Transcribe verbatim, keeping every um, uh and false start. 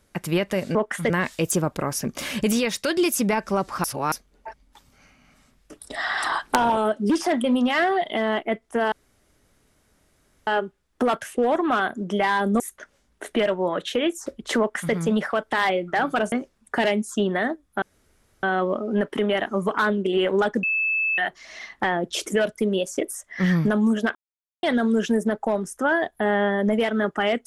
ответы ну, на эти вопросы. Эдия, что для тебя Клабхаус? Uh, лично для меня uh, это uh, платформа для новостей в первую очередь, чего, кстати, mm-hmm. не хватает, да, в разы карантина. Uh, например, в Англии локдаун uh, четвертый месяц. Mm-hmm. Нам нужно нам нужны знакомства, uh, наверное, поэтому